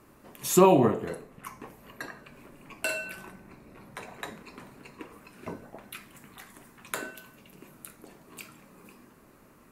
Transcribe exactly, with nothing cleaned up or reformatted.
So worth it.